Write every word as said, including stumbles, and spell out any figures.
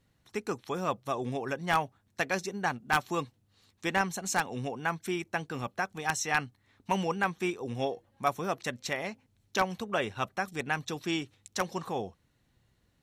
tích cực phối hợp và ủng hộ lẫn nhau tại các diễn đàn đa phương. Việt Nam sẵn sàng ủng hộ Nam Phi tăng cường hợp tác với a sê an, mong muốn Nam Phi ủng hộ và phối hợp chặt chẽ trong thúc đẩy hợp tác Việt Nam châu Phi trong khuôn khổ